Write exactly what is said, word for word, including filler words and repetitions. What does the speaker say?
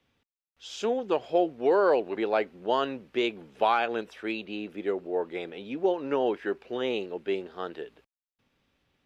Soon the whole world will be like one big violent three D video war game, and you won't know if you're playing or being hunted.